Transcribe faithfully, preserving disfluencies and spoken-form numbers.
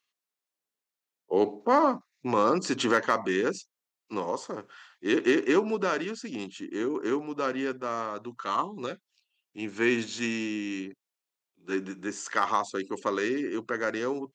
Opa, mano, se tiver cabeça, nossa, eu, eu, eu mudaria o seguinte, eu, eu mudaria da, do carro, né? Em vez de, de- de- desses carraços aí que eu falei, eu pegaria o